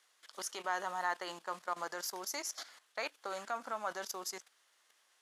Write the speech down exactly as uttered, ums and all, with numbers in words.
उसके बाद हमारा आता है income from other sources, right. तो इनकम फ्रॉम अदर सोर्सेज